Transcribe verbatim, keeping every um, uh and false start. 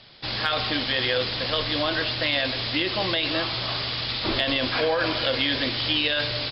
how-to videos to help you understand vehicle maintenance and the importance of using Kia